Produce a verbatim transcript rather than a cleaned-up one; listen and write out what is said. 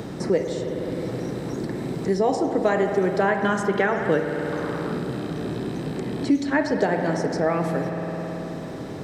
switch. It is also provided through a diagnostic output. Two types of diagnostics are offered.